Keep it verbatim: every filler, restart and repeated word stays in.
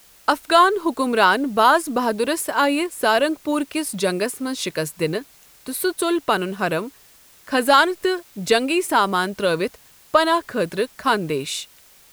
افغان حکمران باز بہادرس آیہِ سارنگپور کِس جنگس منٛز شکست دِنہٕ تہٕ سُہ ژوٚل پنُن حرم، خزانہٕ تہٕ جنگی سامان ترٲوِتھ پناہ خٲطرٕ خاندیش۔